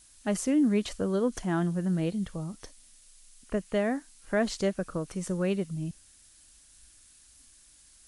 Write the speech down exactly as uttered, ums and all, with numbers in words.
I soon reached the little town where the maiden dwelt, but there fresh difficulties awaited me.